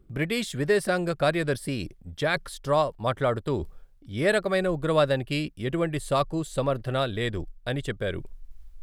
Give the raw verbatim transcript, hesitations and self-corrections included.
British విదేశాంగ కార్యదర్శి Jack straw మాట్లాడుతూ, ఏ రకమైన ఉగ్రవాదానికి ఎటువంటి సాకు, సమర్థన లేదు అని చెప్పారు.